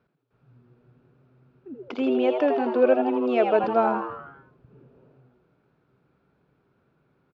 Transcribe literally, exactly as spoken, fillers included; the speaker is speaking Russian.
три метра над уровнем неба. два